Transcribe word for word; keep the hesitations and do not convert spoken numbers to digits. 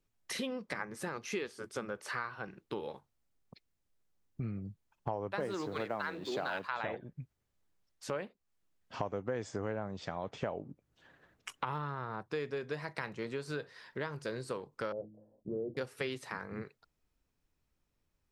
听感上确实真的差很多。嗯，好的贝斯会让你想要跳舞。所以，好的贝斯会让你想要跳舞。啊，对对对，他感觉就是让整首歌有一个非常